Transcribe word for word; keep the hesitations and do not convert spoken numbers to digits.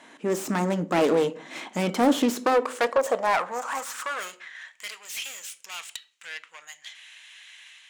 He was smiling brightly, and until she spoke, Freckles had not realized fully that it was his loved Bird Woman.